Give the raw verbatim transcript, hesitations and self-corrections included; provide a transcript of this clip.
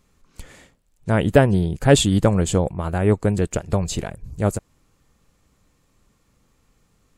那一旦你开始移动的时候，马达又跟着转动起来，要